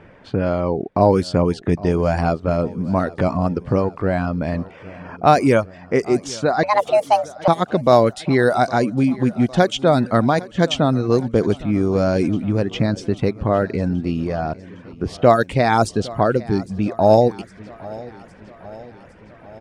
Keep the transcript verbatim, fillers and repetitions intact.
So always, always good to uh, have uh, Mark uh, on the program, and uh, you know, it, it's. Uh, I got a few things to talk about here. I, I we, we you touched on, or Mike touched on it a little bit with you. Uh, you, you had a chance to take part in the uh, the StarCast as part of the the all